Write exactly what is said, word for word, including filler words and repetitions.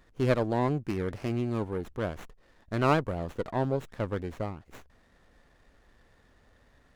He had a long beard hanging over his breast, and eyebrows that almost covered his eyes.